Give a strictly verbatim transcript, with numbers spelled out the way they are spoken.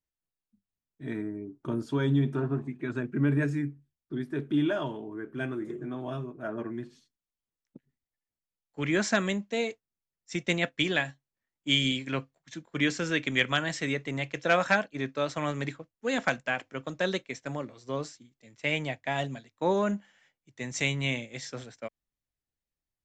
eh, con sueño y todo eso, así que, o sea, el primer día sí tuviste pila o de plano dijiste no voy a, do- a dormir. Curiosamente, sí tenía pila. Y lo cu- curioso es de que mi hermana ese día tenía que trabajar y de todas formas me dijo, voy a faltar, pero con tal de que estemos los dos y te enseñe acá el malecón y te enseñe esos restaurantes.